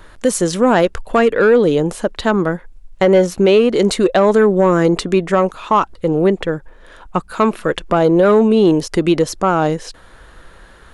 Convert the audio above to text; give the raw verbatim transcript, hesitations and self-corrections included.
This is ripe quite early in September, and is made into elder wine to be drunk hot in winter, a comfort by no means to be despised.